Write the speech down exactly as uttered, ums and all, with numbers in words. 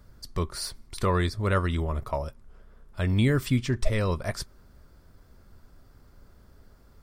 books, stories, whatever you want to call it. A near future tale of ex-